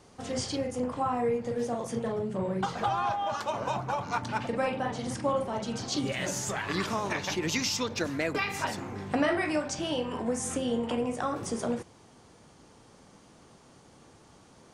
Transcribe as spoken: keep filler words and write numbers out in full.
After a steward's inquiry, the results are null and void. The Brady Bunch are disqualified due to cheating. Yes. Are you calling us cheaters? You shut your mouth. A member of your team was seen getting his answers on a